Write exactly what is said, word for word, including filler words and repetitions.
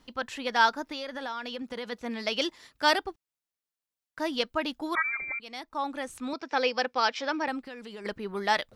கைப்பற்றியதாக தேர்தல் ஆணையம் தெரிவித்த நிலையில் கருப்பு எப்படி கூற என காங்கிரஸ் மூத்த தலைவர் ப சிதம்பரம் கேள்வி எழுப்பியுள்ளார்.